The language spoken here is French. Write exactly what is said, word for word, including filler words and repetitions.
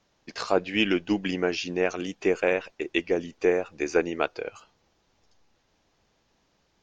Il traduit le double imaginaire littéraire et égalitaire des animateurs.